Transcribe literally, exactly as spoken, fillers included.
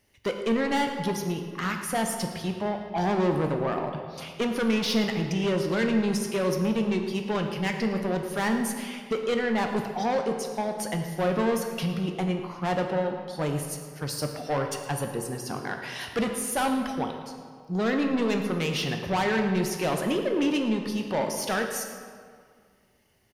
The internet gives me access to people all over the world. Information, ideas, learning new skills, meeting new people, and connecting with old friends. The internet, with all its faults and foibles, can be an incredible place for support as a business owner. But at some point, learning new information, acquiring new skills, and even meeting new people starts